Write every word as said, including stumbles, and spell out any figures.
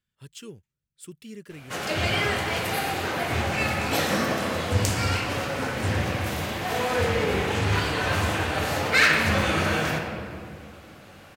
அச்சோ! சுத்தி இருக்குற